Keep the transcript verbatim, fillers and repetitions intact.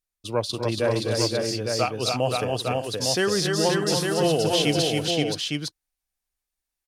Russell T Davies. That was Moffat. Series one was four. She was. She was. She was.